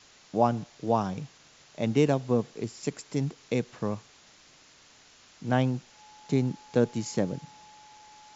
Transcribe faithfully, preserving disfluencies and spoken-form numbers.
one Y, and date of birth is sixteenth April nineteen thirty-seven.